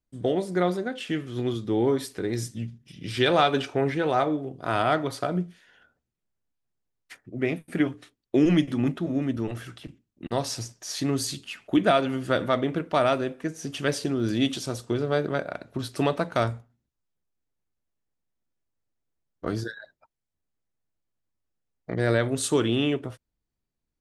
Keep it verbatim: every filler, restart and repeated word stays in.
bons graus negativos, uns dois, três, de, de gelada, de congelar o- a água, sabe? Bem frio. Úmido, muito úmido, um frio que. Nossa, sinusite. Cuidado, viu? vai, vai bem preparado aí, porque se tiver sinusite, essas coisas, vai, vai, costuma atacar. Pois é. É, leva um sorinho pra.